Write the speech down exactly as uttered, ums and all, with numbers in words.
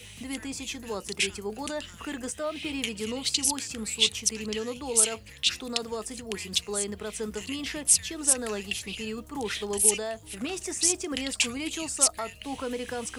две тысячи двадцать третьего года в Кыргызстан переведено всего семьсот четыре миллиона долларов, что на двадцать восемь целых пять десятых процента меньше, чем за аналогичный период прошлого года. Вместе с этим резко увеличился отток американского